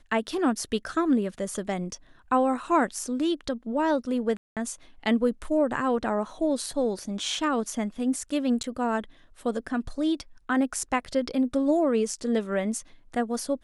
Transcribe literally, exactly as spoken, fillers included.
I cannot speak calmly of this event. Our hearts leaped up wildly within us, and we poured out our whole souls in shouts and thanksgiving to God for the complete, unexpected, and glorious deliverance that was so